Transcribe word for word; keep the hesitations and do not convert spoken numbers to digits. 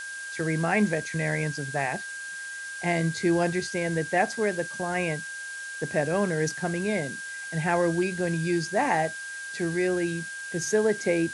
to remind veterinarians of that, and to understand that that's where the client, the pet owner, is coming in. And how are we going to use that to really facilitate